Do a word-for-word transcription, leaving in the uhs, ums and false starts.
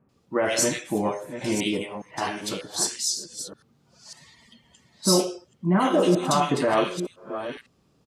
Regiment for Canadian Task Services. So now that we've talked about